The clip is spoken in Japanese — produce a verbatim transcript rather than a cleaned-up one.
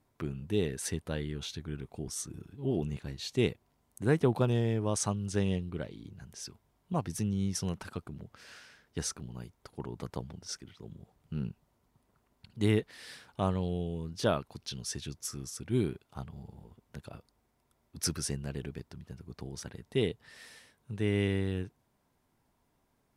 ぷんで整体をしてくれるコースをお願いして、だいたいお金はさんぜんえんぐらいなんですよ。まあ別にそんな高くも安くもないところだと思うんですけれども、うん。で、あのー、じゃあこっちの施術する、あのー、なんか、うつ伏せになれるベッドみたいなところ通されて、で、